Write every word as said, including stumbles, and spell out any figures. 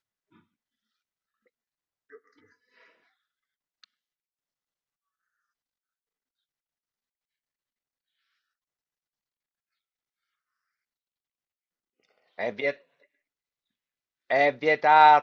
È, viet- è vietato.